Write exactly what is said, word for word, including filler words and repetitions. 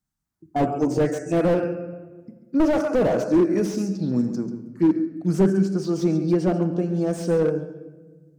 Michael Jackson era... Mas já reparaste, eu, eu sinto muito que, que os artistas hoje em dia já não têm essa...